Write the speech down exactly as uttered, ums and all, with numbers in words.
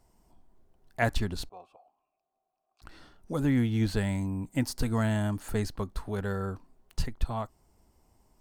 at your disposal. Whether you're using Instagram, Facebook, Twitter, TikTok,